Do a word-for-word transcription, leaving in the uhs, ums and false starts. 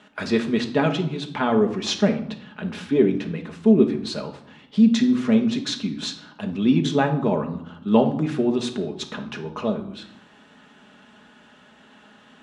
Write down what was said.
As if misdoubting his power of restraint and fearing to make a fool of himself, he too frames excuse and leaves Llangorren long before the sports come to a close.